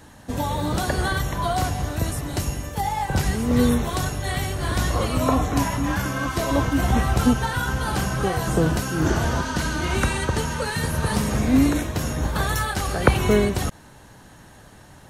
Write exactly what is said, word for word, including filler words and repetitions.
That's so cute. Mm-hmm. Like first.